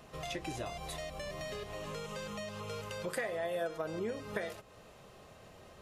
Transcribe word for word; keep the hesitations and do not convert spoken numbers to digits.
Check this out. Okay, I have a new pet